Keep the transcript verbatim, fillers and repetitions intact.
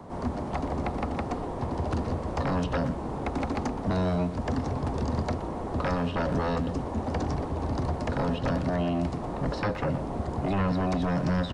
Cars that blue, cars that red, cars that green, et cetera. You can as many as you want now.